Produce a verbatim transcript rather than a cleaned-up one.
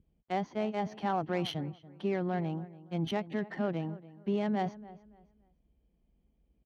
S A S calibration, gear learning, injector coding, B M S.